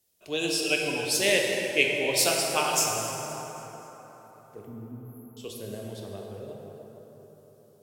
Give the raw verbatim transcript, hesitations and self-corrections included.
Puedes reconocer que cosas pasan porque sostenemos a la verdad.